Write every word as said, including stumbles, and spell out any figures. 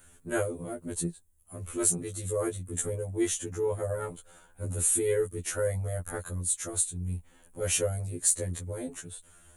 No, I admitted, unpleasantly divided between a wish to draw her out and the fear of betraying Mayor Packard's trust in me by showing the extent of my interest.